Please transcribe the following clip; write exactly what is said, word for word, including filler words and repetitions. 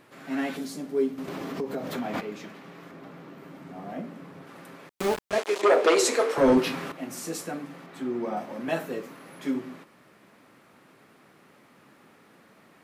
and I can simply hook up to my patient. All right? So that gives you a basic approach and system to, uh, or method to